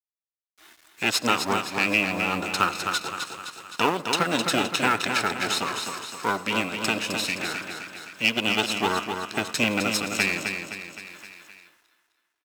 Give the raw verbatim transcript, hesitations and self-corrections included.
It's not worth hanging around the toxic stuff. Don't turn into a caricature of yourself or be an attention seeker, even if it's for fifteen minutes of fame.